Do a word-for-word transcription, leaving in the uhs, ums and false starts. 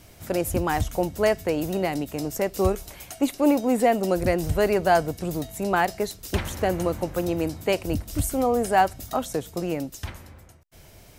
Referência mais completa e dinâmica no setor, disponibilizando uma grande variedade de produtos e marcas e prestando um acompanhamento técnico personalizado aos seus clientes.